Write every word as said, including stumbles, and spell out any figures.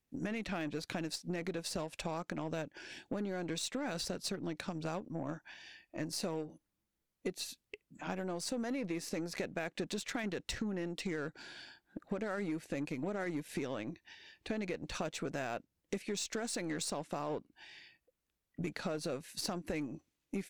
many times as kind of negative self-talk and all that. When you're under stress, that certainly comes out more. And so it's, I don't know, so many of these things get back to just trying to tune into your, what are you thinking? What are you feeling? Trying to get in touch with that. If you're stressing yourself out because of something, you,